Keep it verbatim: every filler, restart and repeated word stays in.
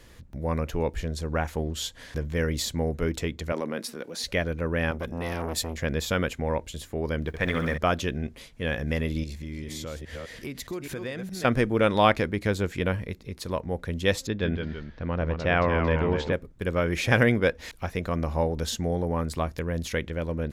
one or two options of Raffles, the very small boutique developments that were scattered around, but now we're seeing trend. There's so much more options for them depending on their budget and, you know, amenities views. So it's good for them. Some people don't like it because of, you know, it, it's a lot more congested and they might have a tower on their doorstep, a bit of overshadowing. But I think on the whole, the smaller ones like the Wren Street development,